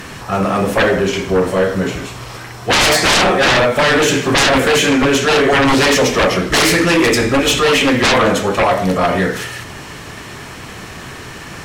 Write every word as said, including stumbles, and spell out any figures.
on the, on the Fire District Board of Fire Commissioners. Well, uh, Fire District provide an efficient administrative organizational structure. Basically, it's administration of your ordinance we're talking about here.